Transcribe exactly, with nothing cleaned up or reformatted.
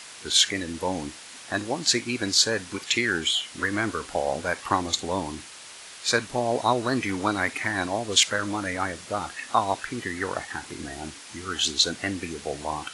the skin and bone, and once he even said with tears, "Remember, Paul, that promised loan." Said Paul, "I'll lend you when I can all the spare money I have got. Ah, Peter, you're a happy man. Yours is an enviable lot."